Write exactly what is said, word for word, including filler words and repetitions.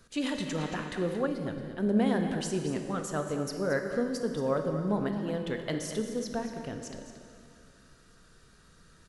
She had to draw back to avoid him, and the man, perceiving at once how things were, closed the door the moment he entered and stood with his back against it.